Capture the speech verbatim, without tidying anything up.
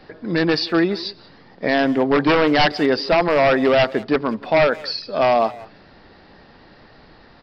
ministries, and we're doing actually a summer R U F at different parks. Uh,